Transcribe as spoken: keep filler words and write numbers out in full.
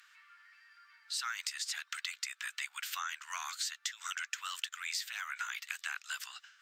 Scientists had predicted that they would find rocks at two hundred twelve degrees Fahrenheit at that level,